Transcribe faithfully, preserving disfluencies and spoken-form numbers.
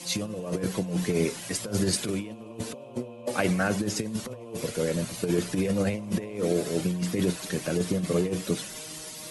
lo va a ver como que estás destruyendo todo, hay más desempleo, porque obviamente estoy despidiendo gente o, o ministerios que tal vez tienen proyectos